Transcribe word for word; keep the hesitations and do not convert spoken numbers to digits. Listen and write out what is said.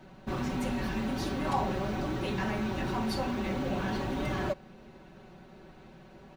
จริงๆนะคะยังคิดไม่ออกเลยว่าต้องติดอะไรมีแต่คำชมอยู่ในหัว